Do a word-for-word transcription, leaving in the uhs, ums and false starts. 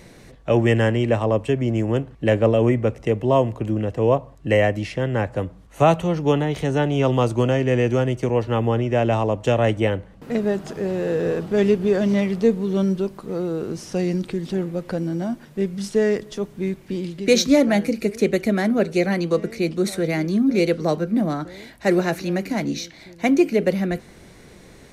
ئەو وێنانەی لە هەڵەبجە بینی من لەگەڵ ئەوەی بە کتێب بڵاوم کردوونەتەوە لە یادیشیان ناکەم. فاتۆش گۆنای خێزانی Yılmaz Gonay لە لێدوانێکی ڕۆژنامەوانیدا لە هەڵەبجە ڕایگەیاند. Evet, e, böyle bir öneride bulunduk e, Sayın Kültür Bakanı'na ve bize çok büyük bir ilgi Pêşniyarمان کرد کە کتێبەکەمان وەرگێڕانی بۆ بکرێت بۆ سۆرانی و لێرە بڵاو ببنەوە، هەروەها فلیمەکانیش هەندێک لە بەرهەمە